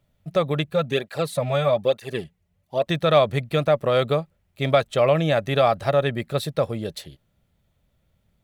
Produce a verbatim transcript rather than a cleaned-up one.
ସିଦ୍ଧାନ୍ତଗୁଡ଼ିକ ଦୀର୍ଘ ସମୟ ଅବଧିରେ ଅତୀତର ଅଭିଜ୍ଞତା ପ୍ରୟୋଗ କିମ୍ବା ଚଳଣି ଆଦିର ଆଧାରରେ ବିକଶିତ ହୋଇଅଛି ।